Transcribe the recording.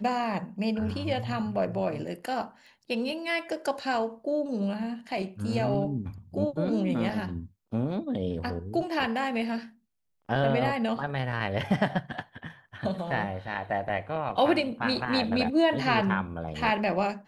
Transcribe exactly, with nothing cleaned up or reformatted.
บ้านเมนูอ่ที่จะาทำบ่อยๆเลยก็อย่างง่ายๆก็กะเพรากุ้งนะคะไข่อืเจียวมอืกุ้งอย่างเงี้ยค่ะมอืมไอ้อ่ะโหกุ้งทานได้ไหมคะเออทานไม่ได้เนาะ ไม่ไม่ได้เลย อ๋อ ใช่ใช่แต่แต่ก็ฟังอ๋อพอดีมีฟังได้มีมีแต่แบบเพื่อนวิธีทานทำอะไรเงี้ยทานแบบว่า